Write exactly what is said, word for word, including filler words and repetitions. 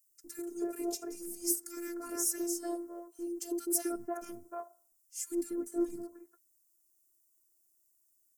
Într-un principiu vis care agresează un cetățean și uite-l public.